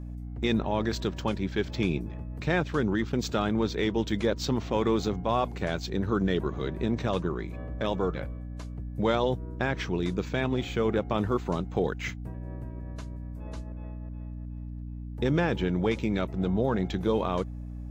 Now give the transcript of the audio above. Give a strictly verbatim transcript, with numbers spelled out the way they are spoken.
In August of twenty fifteen, Catherine Riefenstein was able to get some photos of bobcats in her neighborhood in Calgary, Alberta. Well, actually the family showed up on her front porch. Imagine waking up in the morning to go out,